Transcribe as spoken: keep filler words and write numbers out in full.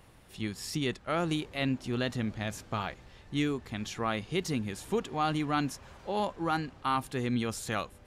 If you see it early and you let him pass by, you can try hitting his foot while he runs or run after him yourself.